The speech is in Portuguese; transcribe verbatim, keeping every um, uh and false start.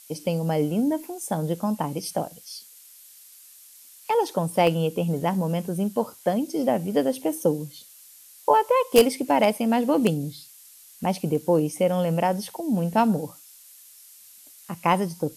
Eles têm uma linda função de contar histórias. Elas conseguem eternizar momentos importantes da vida das pessoas, ou até aqueles que parecem mais bobinhos, mas que depois serão lembrados com muito amor. A casa de Totó